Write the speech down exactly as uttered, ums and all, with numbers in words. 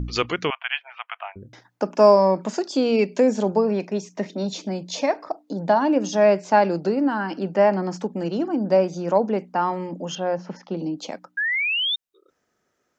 запитувати різні запитання. Тобто, по суті, ти зробив якийсь технічний чек, і далі вже ця людина йде на наступний рівень, де їй роблять там уже софтскільний чек.